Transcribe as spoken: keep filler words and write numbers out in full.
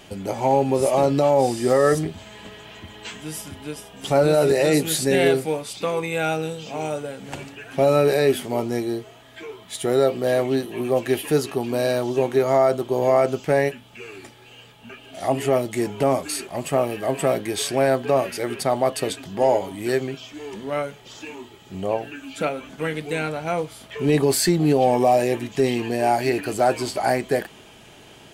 And the home of the unknown, you heard me? This is this Planet of the Apes, nigga. For Stony Island, all that, man. Planet of the Apes, my nigga. Straight up, man. We we gonna get physical, man. We gonna get hard to go hard in the paint. I'm trying to get dunks. I'm trying to I'm trying to get slam dunks every time I touch the ball. You hear me? Right. You know. Try to bring it down the house. You ain't gonna see me on a lot of everything, man, out here, cause I just I ain't that.